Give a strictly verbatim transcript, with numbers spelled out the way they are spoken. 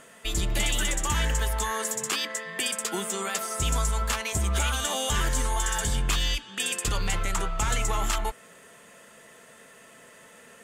De quem playboy no pescoço, bip, bip. Uso Ref Simmons, nunca nesse tênis. No auge, no auge, bip, bip. Tô metendo bala igual Rambo.